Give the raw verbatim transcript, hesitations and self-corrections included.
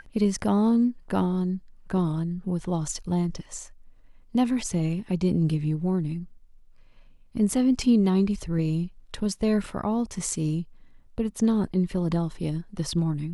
It is gone, gone, gone with lost Atlantis. Never say I didn't give you warning. In seventeen ninety-three, 'twas there for all to see, but it's not in Philadelphia this morning.